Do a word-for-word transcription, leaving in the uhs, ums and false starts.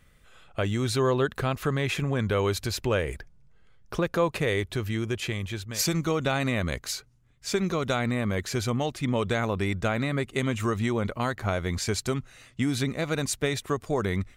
A user alert confirmation window is displayed. Click OK to view the changes made. Cingo Dynamics. Cingo Dynamics is a multimodality dynamic image review and archiving system using evidence-based reporting